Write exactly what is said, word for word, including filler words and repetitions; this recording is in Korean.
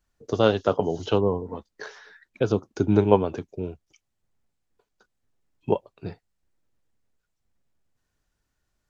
돌아다니다가 멈춰서 막 계속 듣는 것만 듣고 뭐 네.